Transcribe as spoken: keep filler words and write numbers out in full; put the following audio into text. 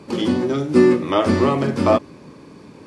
qui ne m'a jamais pas